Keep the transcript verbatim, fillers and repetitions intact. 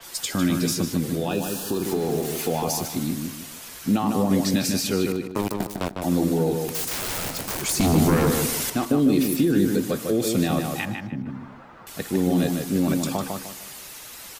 turning to something like political philosophy, not wanting to necessarily on the world perceiving right. not only a theory, but like also now action. Like we want to we want to talk